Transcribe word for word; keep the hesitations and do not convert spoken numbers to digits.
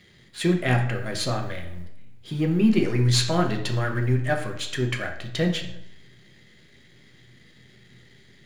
Soon after I saw Meng, he immediately responded to my renewed efforts to attract attention.